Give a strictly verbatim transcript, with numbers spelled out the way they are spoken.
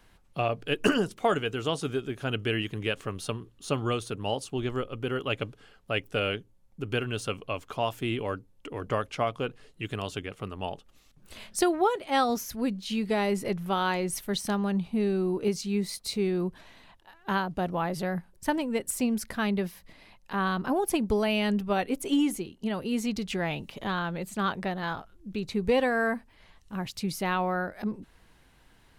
Uh, it, it's part of it. There's also the, the kind of bitter you can get from some some roasted malts. Will give a, a bitter like a like the the bitterness of, of coffee or or dark chocolate. You can also get from the malt. So what else would you guys advise for someone who is used to uh, Budweiser? Something that seems kind of um, I won't say bland, but it's easy. You know, easy to drink. Um, it's not gonna be too bitter or too sour. Um,